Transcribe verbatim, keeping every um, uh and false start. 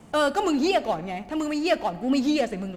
เออก็มึงเหี้ยก่อนไงถ้ามึงไม่เหี้ยก่อนกูไม่เหี้ยใส่มึง